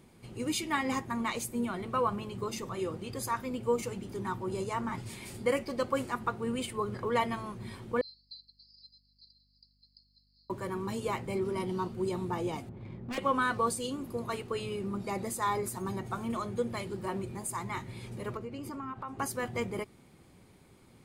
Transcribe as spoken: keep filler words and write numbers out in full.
I-wish nyo na lahat ng nais ninyo. Halimbawa, may negosyo kayo. Dito sa akin negosyo, dito na ako yayaman. Direct to the point ang pag-wish, wala nang, wala, huwag ka nang mahiya dahil wala naman po yung bayad. May po mga bossing, kung kayo po yung magdadasal sa mahal na Panginoon, doon tayo gagamit ng sana. Pero pagdating sa mga pampaswerte, direct